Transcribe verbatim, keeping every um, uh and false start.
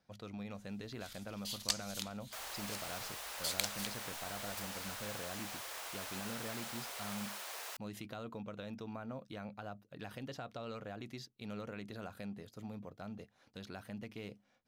todos muy inocentes y la gente a lo mejor fue a Gran Hermano sin prepararse, pero ahora la gente se prepara para ser un personaje de reality y al final los realities han modificado el comportamiento humano y han la gente se ha adaptado a los realities y no los realities a la gente. Esto es muy importante. Entonces la gente que